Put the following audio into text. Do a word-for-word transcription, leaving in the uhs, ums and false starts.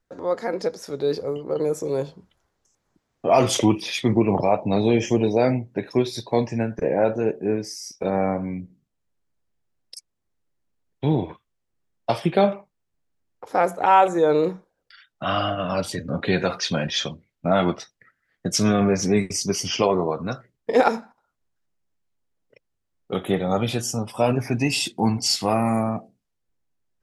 Aber keine Tipps für dich, also bei mir ist so nicht. Alles gut, ich bin gut im Raten. Also ich würde sagen, der größte Kontinent der Erde ist ähm, uh, Afrika? Fast Asien. Ah, Asien. Okay, dachte ich mir eigentlich schon. Na gut. Jetzt sind wir wenigstens ein bisschen schlauer geworden, ne? Ja. Okay, dann habe ich jetzt eine Frage für dich und zwar,